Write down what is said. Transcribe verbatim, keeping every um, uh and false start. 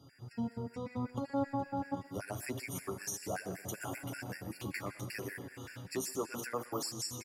Just feel my voices.